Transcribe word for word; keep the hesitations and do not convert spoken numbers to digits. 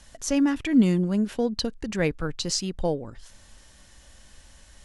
That same afternoon, Wingfold took the draper to see Polwarth.